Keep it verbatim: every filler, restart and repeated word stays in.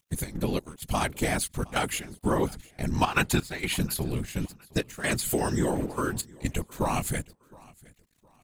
Everything delivers podcast production, growth, and monetization solutions that transform your words into profit.